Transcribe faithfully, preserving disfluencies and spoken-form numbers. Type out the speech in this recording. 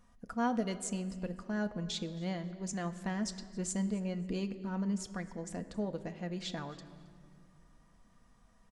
The cloud that had seemed but a cloud when she went in was now fast descending in big, ominous sprinkles that told of a heavy shower.